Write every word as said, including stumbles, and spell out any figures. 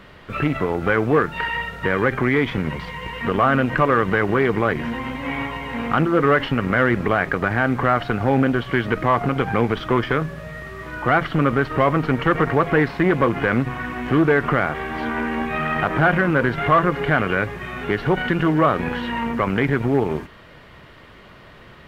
The people, their work, their recreations, the line and color of their way of life. Under the direction of Mary Black of the Handcrafts and Home Industries Department of Nova Scotia, craftsmen of this province interpret what they see about them through their crafts. A pattern that is part of Canada is hooked into rugs from native wool.